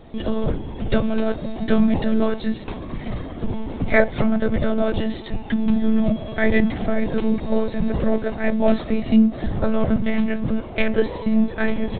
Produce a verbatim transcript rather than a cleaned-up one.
Oh, dermatologist. Help from a dermatologist to, you know, identify the root cause and the problem I was facing. A lot of dandruff ever since I have